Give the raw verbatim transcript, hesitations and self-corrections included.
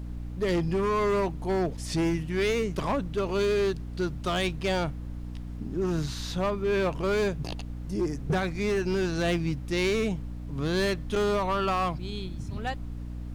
Les nouveaux locaux situés trente rue de Tréguin. Nous sommes heureux d'accueillir nos invités. Vous êtes toujours là? Oui, ils sont là